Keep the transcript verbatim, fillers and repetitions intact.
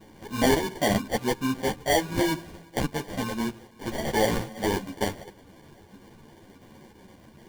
Their intent of looking for every opportunity to share their existence.